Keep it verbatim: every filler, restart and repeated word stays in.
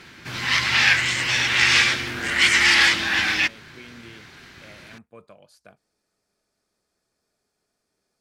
E quindi è un po' tosta.